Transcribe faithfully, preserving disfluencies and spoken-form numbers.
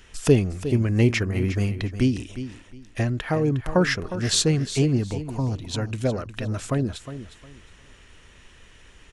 thing human nature may be made to be, and how impartially the same amiable qualities are developed in the finest.